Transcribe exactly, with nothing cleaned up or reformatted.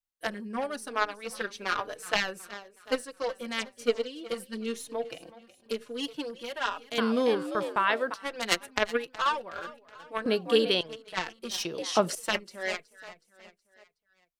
an enormous amount of research now that says physical inactivity is the new smoking. If we can get up and move for five or ten minutes every hour, we're negating that issue of sedentary activity.